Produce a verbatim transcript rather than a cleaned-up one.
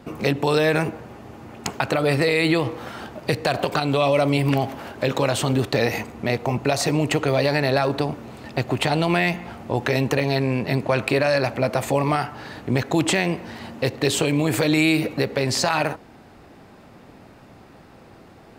el poder, a través de ellos, estar tocando ahora mismo el corazón de ustedes. Me complace mucho que vayan en el auto escuchándome o que entren en, en cualquiera de las plataformas y me escuchen. Este, soy muy feliz de pensar